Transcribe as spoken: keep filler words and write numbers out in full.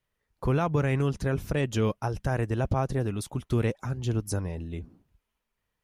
Collabora inoltre al fregio "Altare della Patria" dello scultore Angelo Zanelli.